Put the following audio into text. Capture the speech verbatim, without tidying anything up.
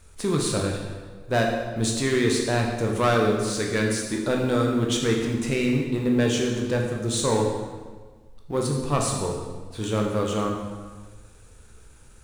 Suicide, that mysterious act of violence against the unknown which may contain in a measure the death of the soul, was impossible to Jean Valjean.